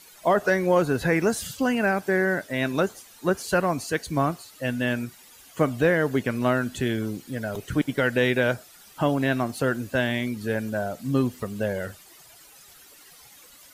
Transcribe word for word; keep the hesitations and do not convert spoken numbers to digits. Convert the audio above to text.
our thing was is, hey, let's fling it out there and let's let's set on six months, and then from there we can learn to, you know, tweak our data, hone in on certain things, and uh, move from there.